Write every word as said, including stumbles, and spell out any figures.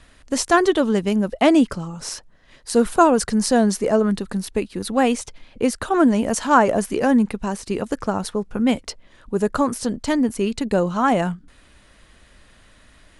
The standard of living of any class, so far as concerns the element of conspicuous waste, is commonly as high as the earning capacity of the class will permit, with a constant tendency to go higher.